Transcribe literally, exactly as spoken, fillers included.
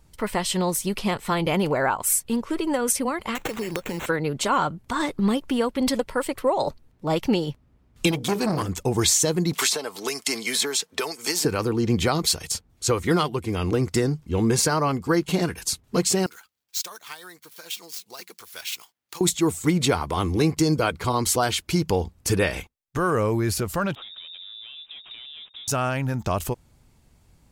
Professionals you can't find anywhere else, including those who aren't actively looking for a new job, but might be open to the perfect role, like me. In a given month, over seventy percent of LinkedIn users don't visit other leading job sites. So if you're not looking on LinkedIn, you'll miss out on great candidates, like Sandra. Start hiring professionals like a professional. Post your free job on linkedin.com slash people today. Burrow is a furniture design and thoughtful.